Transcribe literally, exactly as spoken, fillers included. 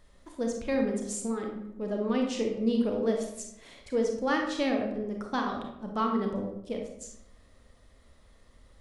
pathless pyramids of slime, where the mitred Negro lifts to his black cherub in the cloud abominable gifts.